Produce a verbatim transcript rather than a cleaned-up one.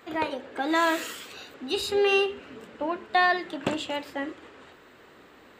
एक कलर्स जिसमें टोटल कितने शेड्स हैं,